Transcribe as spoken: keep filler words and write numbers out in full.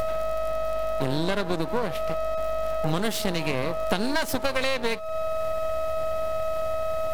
ಎಲ್ಲರ ಬದುಕು ಅಷ್ಟೆ. ಮನುಷ್ಯನಿಗೆ ತನ್ನ ಸುಖಗಳೇ ಬೇಕು.